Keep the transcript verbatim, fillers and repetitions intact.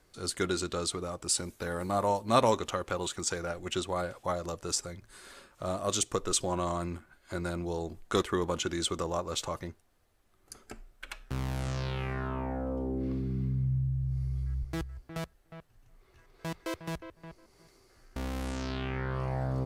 as good as it does without the synth there. And not all not all guitar pedals can say that, which is why why I love this thing. Uh, I'll just put this one on, and then we'll go through a bunch of these with a lot less talking.